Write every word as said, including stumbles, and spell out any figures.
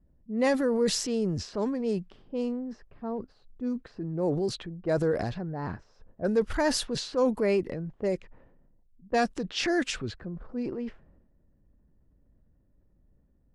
Never were seen so many kings, counts, dukes, and nobles together at a mass, and the press was so great and thick that the church was completely